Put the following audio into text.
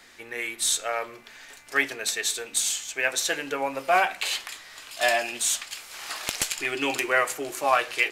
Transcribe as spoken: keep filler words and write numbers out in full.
He needs um, breathing assistance. So we have a cylinder on the back, and we would normally wear a full fire kit.